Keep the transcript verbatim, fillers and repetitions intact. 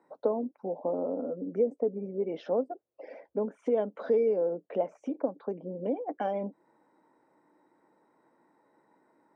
important pour, heu, bien stabiliser les choses. Donc c'est un prêt, heu, «classique» entre guillemets à int